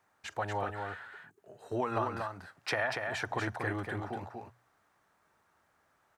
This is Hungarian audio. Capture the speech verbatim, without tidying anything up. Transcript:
spanyol, spanyol holland, holland, cseh, cseh, és akkor itt kerültünk